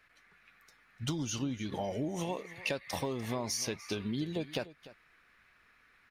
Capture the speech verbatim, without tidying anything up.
douze rue du Grand Rouvre, quatre-vingt-sept mille Caen